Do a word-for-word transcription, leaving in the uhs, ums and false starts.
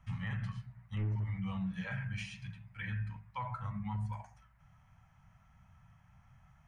momento, incluindo uma mulher vestida de preto tocando uma flauta.